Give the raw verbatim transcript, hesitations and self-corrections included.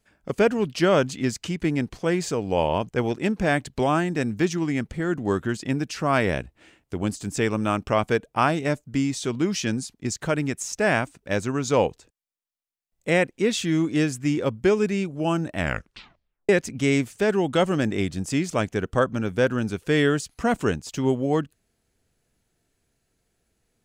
A federal judge is keeping in place a law that will impact blind and visually impaired workers in the Triad. The Winston-Salem nonprofit I F B Solutions is cutting its staff as a result. At issue is the Ability One Act. It gave federal government agencies like the Department of Veterans Affairs preference to award